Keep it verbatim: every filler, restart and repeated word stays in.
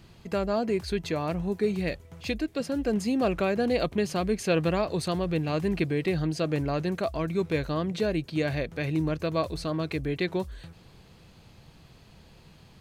की तादाद एक सौ चार हो गई है। शिद्दत पसंद तंजीम अलकायदा ने अपने साबिक सरबराह उसामा बिन लादेन के बेटे हमजा बिन लादेन का ऑडियो पैगाम जारी किया है। पहली मरतबा उसामा के बेटे को